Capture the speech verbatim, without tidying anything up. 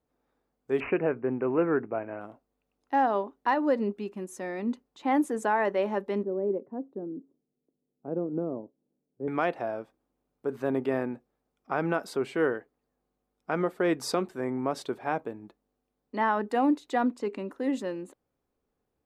They should have been delivered by now. Oh, I wouldn't be concerned. Chances are they have been delayed at customs. I don't know. They might have, but then again, I'm not so sure. I'm afraid something must have happened. Now, don't jump to conclusions.